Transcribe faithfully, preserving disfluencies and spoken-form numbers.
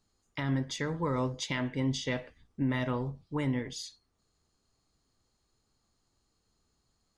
Amateur World Championship medal winners.